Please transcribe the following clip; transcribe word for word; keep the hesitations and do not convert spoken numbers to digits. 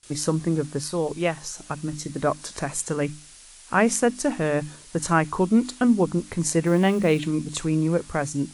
With something of the sort, yes, admitted the doctor testily. I said to her that I couldn't and wouldn't consider an engagement between you at present,